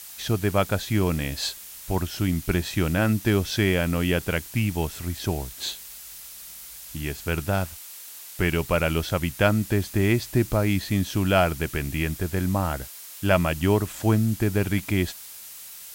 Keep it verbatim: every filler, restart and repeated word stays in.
de vacaciones por su impresionante océano y atractivos resorts. Y es verdad, pero para los habitantes de este país insular dependiente del mar, la mayor fuente de riqueza